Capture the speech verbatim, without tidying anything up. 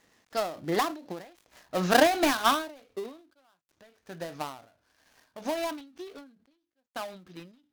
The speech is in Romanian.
că la București vremea are încă aspect de vară. Voi aminti întâi că s-au împlinit